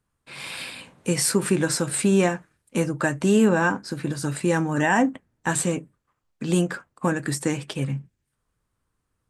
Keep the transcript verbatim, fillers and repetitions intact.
Eh, su filosofía educativa, su filosofía moral, hace link con lo que ustedes quieren.